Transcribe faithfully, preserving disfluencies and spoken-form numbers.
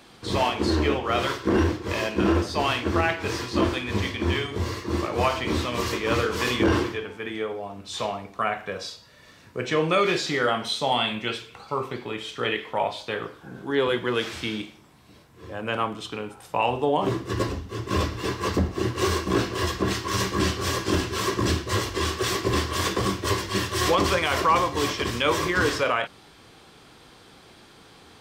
sawing skill rather, and uh, sawing practice is something that you can do by watching some of the other videos. We did a video on sawing practice. But you'll notice here I'm sawing just perfectly straight across there. Really, really key. And then I'm just going to follow the line. One thing I probably should note here is that I